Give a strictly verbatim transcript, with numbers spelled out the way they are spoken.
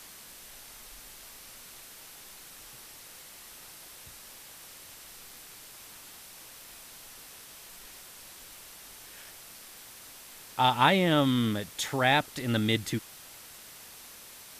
Uh, I am trapped in the mid two.